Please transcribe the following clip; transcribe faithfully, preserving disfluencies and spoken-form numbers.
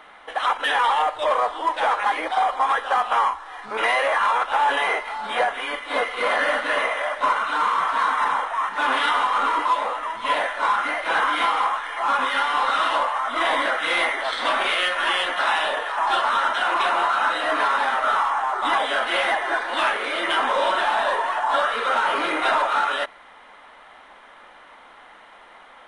अपने आप को रसूल का खलीफा समझता था। मेरे आका ने यजीद के चेहरे से अपना दुनिया वालों को ये साबित कर दिया, दुनिया वालों ये यजीद वही प्रेत है जो आदम के मुकाबले में आया था, ये यजीद वही नमूद है जो इब्राहिम के मुकाबले